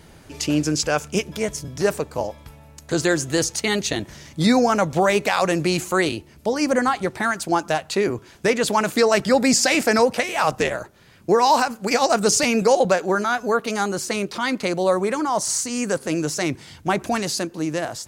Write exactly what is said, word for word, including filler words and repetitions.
teens and stuff, it gets difficult because there's this tension. You want to break out and be free. Believe it or not, your parents want that too. They just want to feel like you'll be safe and okay out there. We're all have, we all have the same goal, but we're not working on the same timetable, or we don't all see the thing the same. My point is simply this.